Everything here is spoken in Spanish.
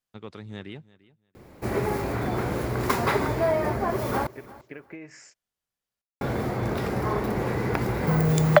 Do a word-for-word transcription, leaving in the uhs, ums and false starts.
¿Alguna otra ingeniería? Creo que es